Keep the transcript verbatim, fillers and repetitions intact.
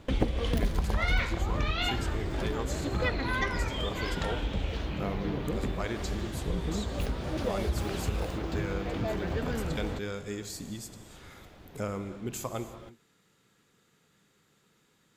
Also beide Teams und waren jetzt so ein bisschen auch mit der, dem Trend der A F C East ähm, mitverantwortlich.